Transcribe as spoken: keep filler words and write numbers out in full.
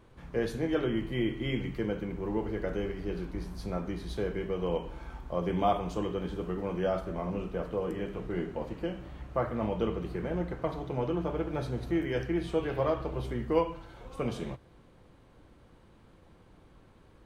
Ε, στην ίδια λογική, ήδη και με την Υπουργό που είχε κατέβει και είχε ζητήσει τις συναντήσεις σε επίπεδο δημάρχων σε όλο το νησί το προηγούμενο διάστημα, νομίζω ότι αυτό είναι το οποίο υπόθηκε. Υπάρχει ένα μοντέλο πετυχημένο και πάνω σε αυτό το μοντέλο θα πρέπει να συνεχιστεί η διαχείριση σε ό,τι αφορά το προσφυγικό στο νησί μας.